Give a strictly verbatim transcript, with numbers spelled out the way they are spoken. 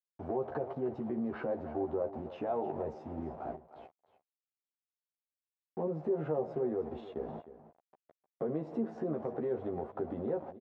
«Вот как я тебе мешать буду», — отвечал Василий Иванович. Он сдержал свое обещание. Поместив сына по-прежнему в кабинет,